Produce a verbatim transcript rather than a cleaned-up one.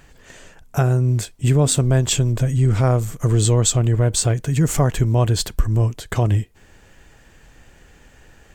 And you also mentioned that you have a resource on your website that you're far too modest to promote, Connie.